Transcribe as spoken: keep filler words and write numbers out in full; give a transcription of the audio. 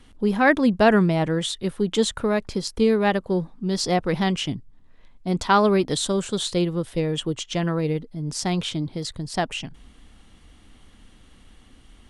We hardly better matters if we just correct his theoretical misapprehension and tolerate the social state of affairs which generated and sanctioned his conception.